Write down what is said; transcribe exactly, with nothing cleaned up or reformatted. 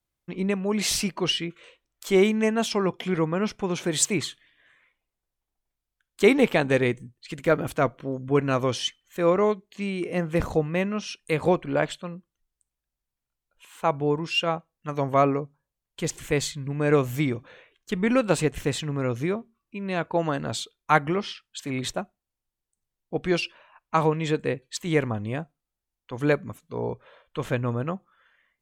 είναι μόλις είκοσι και είναι ένας ολοκληρωμένος ποδοσφαιριστής. Και είναι και underrated σχετικά με αυτά που μπορεί να δώσει. Θεωρώ ότι ενδεχομένως εγώ τουλάχιστον θα μπορούσα να τον βάλω και στη θέση νούμερο δύο. Και μιλώντας για τη θέση νούμερο δύο, είναι ακόμα ένας Άγγλος στη λίστα, ο οποίος αγωνίζεται στη Γερμανία. Το βλέπουμε αυτό το, το φαινόμενο.